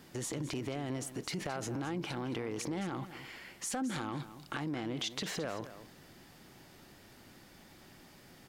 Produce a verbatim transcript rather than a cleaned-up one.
as empty then as the two thousand nine calendar is now, somehow I managed to fill.